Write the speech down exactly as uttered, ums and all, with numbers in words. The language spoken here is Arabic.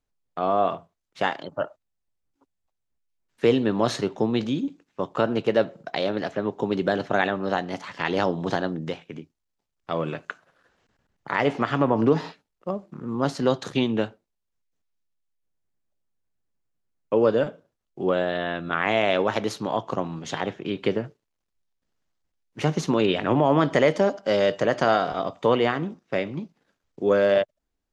اه مش ع... فيلم مصري كوميدي فكرني كده بايام الافلام الكوميدي بقى اللي اتفرج عليها ونقعد نضحك عليها ونموت عليها من الضحك دي. هقول لك. عارف محمد ممدوح؟ اه الممثل اللي هو التخين ده. هو ده. ومعاه واحد اسمه اكرم مش عارف ايه كده. مش عارف اسمه ايه يعني. هم عموما ثلاثة ثلاثة ابطال يعني فاهمني.